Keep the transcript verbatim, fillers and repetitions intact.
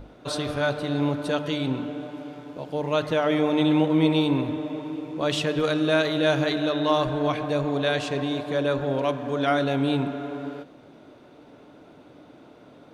صفات المتقين وقرة أعين المؤمنين، وأشهد أن لا إله إلا الله وحده لا شريك له رب العالمين